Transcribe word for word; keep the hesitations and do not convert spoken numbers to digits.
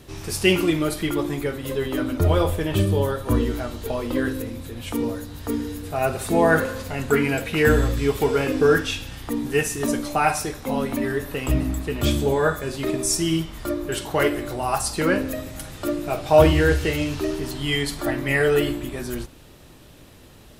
Distinctly, most people think of either you have an oil finish floor or you have a polyurethane finish floor. Uh, the floor I'm bringing up here, a beautiful red birch. This is a classic polyurethane finish floor. As you can see, there's quite a gloss to it. Uh, polyurethane is used primarily because there's